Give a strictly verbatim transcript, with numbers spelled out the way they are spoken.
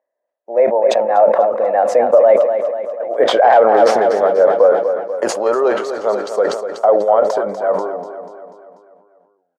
label, which I'm now publicly announcing, but like, which I haven't released anything on yet, but it's literally just because I'm just like, I want to never